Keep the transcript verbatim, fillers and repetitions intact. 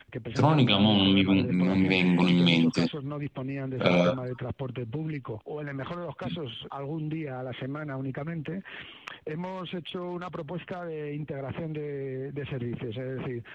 que Electrónica, presentan mo, non mi, problemas de non mi colapso vengono y in que en muchos mente. casos no disponían de Eh, sistema de transporte público o en el mejor de los casos algún día a la semana únicamente, hemos hecho una propuesta de integración de, de servicios, es decir,